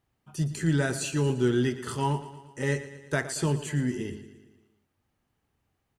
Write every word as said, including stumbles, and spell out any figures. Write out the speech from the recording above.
L'articulation de l'écran est accentuée.